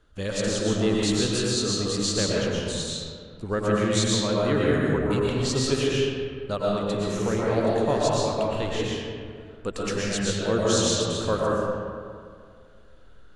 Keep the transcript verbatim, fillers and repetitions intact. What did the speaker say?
Vast as were the expenses of these establishments, the revenues from Iberia were insufficient not only to defray all the costs of occupation, but to transmit large sums to Carthage.